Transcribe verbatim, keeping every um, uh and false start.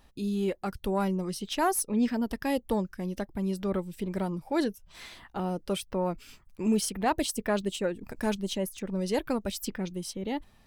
и актуального сейчас, у них она такая тонкая, они так по ней здорово филигранно ходят, а, то, что мы всегда, почти каждая, каждая часть «Черного зеркала», почти каждая серия,